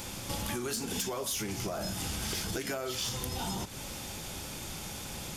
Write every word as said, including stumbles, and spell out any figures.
who isn't a twelve string player, they go,